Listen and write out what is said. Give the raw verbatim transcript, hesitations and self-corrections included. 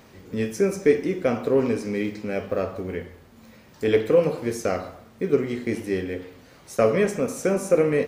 медицинской и контрольно-измерительной аппаратуре, электронных весах и других изделиях, совместно с сенсорами